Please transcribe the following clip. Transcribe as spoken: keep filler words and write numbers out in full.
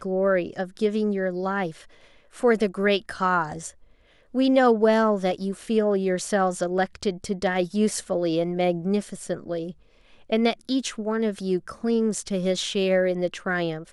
glory of giving your life for the great cause. We know well that you feel yourselves elected to die usefully and magnificently, and that each one of you clings to his share in the triumph.